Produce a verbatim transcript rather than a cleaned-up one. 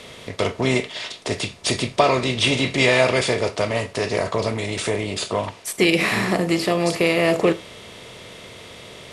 E per cui se ti, se ti parlo di G D P R sai esattamente a cosa mi riferisco. Sì, diciamo che è quello